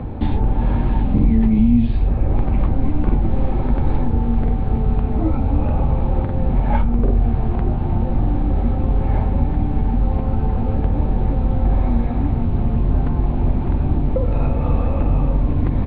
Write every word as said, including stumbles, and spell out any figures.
Your knees.